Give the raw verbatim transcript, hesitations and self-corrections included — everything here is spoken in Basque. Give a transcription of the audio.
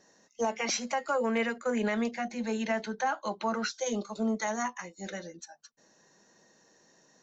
Lakaxitako eguneroko dinamikatik begiratuta, opor-uste inkognita da Agirrerentzat.